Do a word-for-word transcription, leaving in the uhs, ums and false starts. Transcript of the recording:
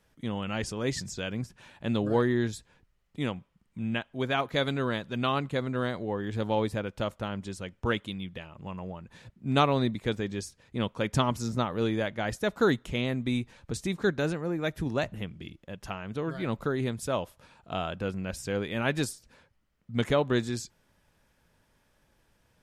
you know, in isolation settings, and the right. Warriors, you know, not, without Kevin Durant, the non-Kevin Durant Warriors have always had a tough time just like breaking you down one-on-one. Not only because they just, you know, Klay Thompson's not really that guy. Steph Curry can be, but Steve Kerr doesn't really like to let him be at times, or, right. you know, Curry himself uh, doesn't necessarily. And I just, Mikal Bridges,